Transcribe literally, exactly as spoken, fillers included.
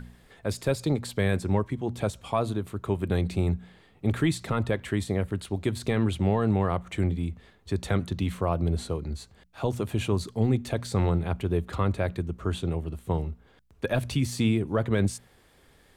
As testing expands and more people test positive for COVID nineteen, increased contact tracing efforts will give scammers more and more opportunity to attempt to defraud Minnesotans. Health officials only text someone after they've contacted the person over the phone. The F T C recommends